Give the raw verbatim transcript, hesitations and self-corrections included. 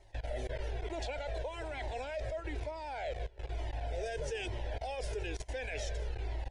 It looks like a car wreck on I thirty-five. Well, that's it. Austin is finished.